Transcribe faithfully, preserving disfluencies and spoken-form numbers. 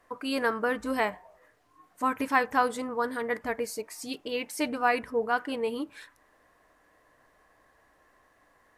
क्योंकि ये नंबर जो है forty five thousand one hundred thirty six ये एट से डिवाइड होगा कि नहीं,